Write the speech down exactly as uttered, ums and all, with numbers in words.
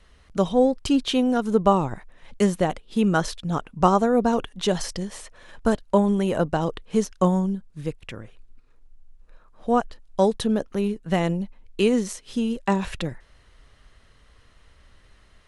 The whole teaching of the bar is that he must not bother about justice, but only about his own victory. What ultimately, then, is he after?